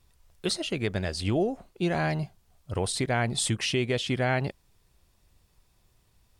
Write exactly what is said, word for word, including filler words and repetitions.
Összességében ez jó irány, rossz irány, szükséges irány.